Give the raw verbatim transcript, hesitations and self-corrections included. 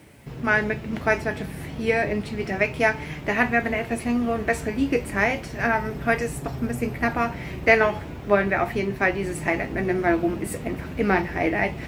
Mal mit dem Kreuzfahrtschiff hier in Civitavecchia. Da hatten wir aber eine etwas längere und bessere Liegezeit. Ähm, heute ist es doch ein bisschen knapper. Dennoch wollen wir auf jeden Fall dieses Highlight mitnehmen, weil Rom ist einfach immer ein Highlight.